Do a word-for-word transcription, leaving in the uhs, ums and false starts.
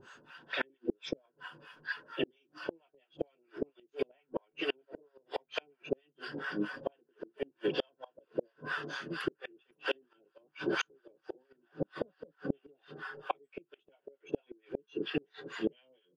came into the swamp, and he pulled up outside in one of these little ag bikes, you know, Oksana stands and played a bit of pin for yourself up at fifteen, sixteen motorbikes, and still got four in there. I could keep myself representing the events, you know.